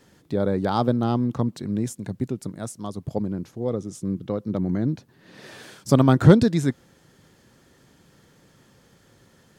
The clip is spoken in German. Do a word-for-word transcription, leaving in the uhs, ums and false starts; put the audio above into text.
Ja, der Jahwe-Namen kommt im nächsten Kapitel zum ersten Mal so prominent vor. Das ist ein bedeutender Moment. Sondern man könnte diese